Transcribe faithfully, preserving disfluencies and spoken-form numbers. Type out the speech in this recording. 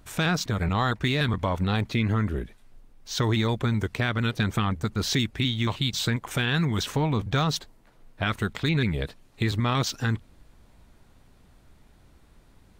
fast at an R P M above nineteen hundred. So he opened the cabinet and found that the C P U heatsink fan was full of dust. After cleaning it, his mouse and